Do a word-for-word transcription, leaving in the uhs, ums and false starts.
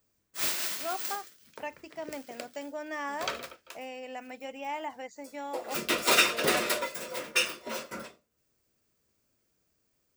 Ropa prácticamente no tengo nada. Eh, la mayoría de las veces yo opto por llevar